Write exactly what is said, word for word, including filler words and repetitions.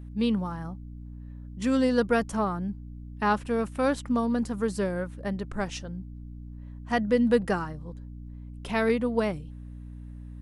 Meanwhile, Julie Le Breton, after a first moment of reserve and depression, had been beguiled, carried away.